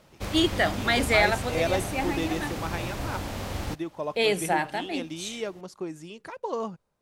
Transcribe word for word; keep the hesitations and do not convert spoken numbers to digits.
Então, mas, mas ela poderia ela ser a rainha poderia má. ser uma rainha má. Entendeu? Coloca uma verdinha ali, algumas coisinhas e acabou.